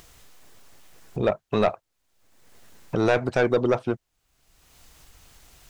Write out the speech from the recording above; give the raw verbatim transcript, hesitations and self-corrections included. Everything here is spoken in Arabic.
لا لا. اللاعب بتاعك ده بيلعب في